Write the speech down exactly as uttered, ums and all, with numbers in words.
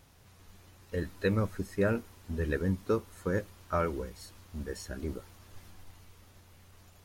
El tema oficial del evento fue "Always" de Saliva.